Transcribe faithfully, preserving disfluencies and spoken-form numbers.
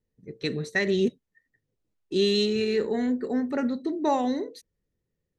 que eu gostaria. E um um produto bom